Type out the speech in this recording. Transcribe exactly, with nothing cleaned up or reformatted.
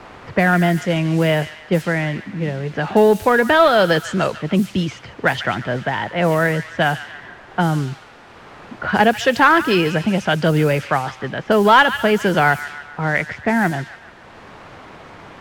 experimenting with different, you know, it's a whole portobello that's smoked. I think Beast Restaurant does that. Or it's uh, um, cut up shiitakes. I think I saw W A Frost did that. So a lot of places are, are experiments.